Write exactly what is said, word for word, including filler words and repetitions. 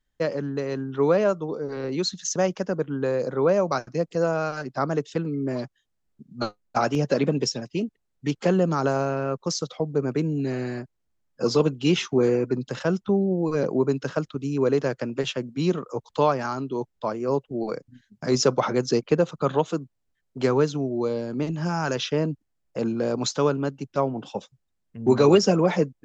ال- الروايه ضو- يوسف السباعي كتب ال- الروايه، وبعدها كده اتعملت فيلم بعديها تقريبا بسنتين، بيتكلم على قصه حب ما بين ضابط جيش وبنت خالته، وبنت خالته دي والدها كان باشا كبير اقطاعي عنده اقطاعيات وعزب وحاجات زي كده، فكان رافض جوازه منها علشان المستوى المادي بتاعه منخفض، مم. وجوزها لواحد